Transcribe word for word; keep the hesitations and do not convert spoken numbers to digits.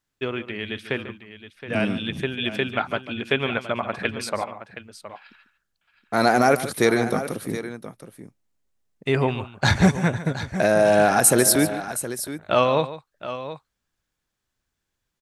للفيلم، يعني امم لفيلم لفيلم احمد لفيلم من افلام احمد حلمي الصراحه. انا انا عارف الاختيارين اللي انت محتار فيهم. ايه هم؟ آه عسل اسود. اه.